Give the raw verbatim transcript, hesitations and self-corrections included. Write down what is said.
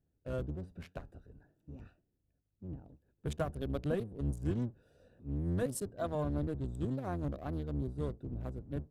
Äh, du bist Bestatterin. Ja, genau. Bestatterin mit Leib und Sinn. Möchtet aber noch nicht so lange oder an ihrem gesagt, du hast es nicht